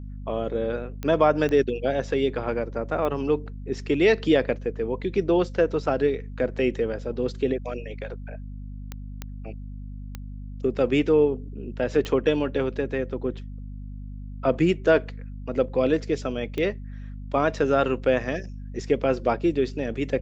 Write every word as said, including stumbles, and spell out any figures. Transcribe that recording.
और अ, मैं बाद में दे दूंगा, ऐसा ये कहा करता था। और हम लोग इसके लिए किया करते थे वो, क्योंकि दोस्त है तो सारे करते ही थे वैसा, दोस्त के लिए कौन नहीं करता है। हाँ, तो तभी तो पैसे छोटे मोटे होते थे तो कुछ। अभी तक मतलब कॉलेज के समय के पांच हजार रुपए हैं इसके पास बाकी, जो इसने अभी तक